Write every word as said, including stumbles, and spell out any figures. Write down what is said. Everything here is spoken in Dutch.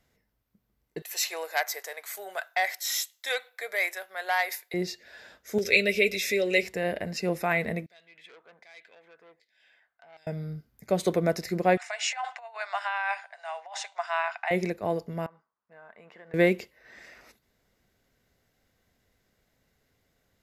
het verschil gaat zitten. En ik voel me echt stukken beter. Mijn lijf is, voelt energetisch veel lichter en is heel fijn. En ik ben nu dus ook aan het kijken of dat ik um, kan stoppen met het gebruik van shampoo in mijn haar. En nou was ik mijn haar eigenlijk altijd maar ja, één keer in de week.